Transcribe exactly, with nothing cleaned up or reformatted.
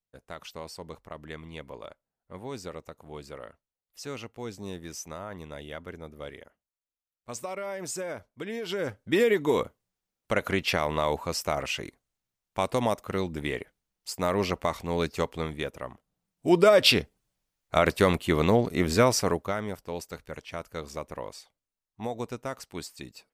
так что особых проблем не было. В озеро так в озеро. Все же поздняя весна, а не ноябрь на дворе. «Постараемся! Ближе! К берегу!» — прокричал на ухо старший. Потом открыл дверь. Снаружи пахнуло теплым ветром. «Удачи!» Артем кивнул и взялся руками в толстых перчатках за трос. Могут и так спустить,